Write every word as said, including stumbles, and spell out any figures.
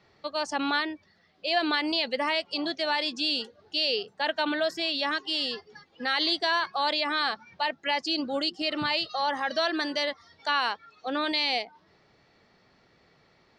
का सम्मान एवं माननीय विधायक इंदु तिवारी जी के कर कमलों से यहाँ की नाली का और यहाँ पर प्राचीन बूढ़ी खेर माई और हरदौल मंदिर का उन्होंने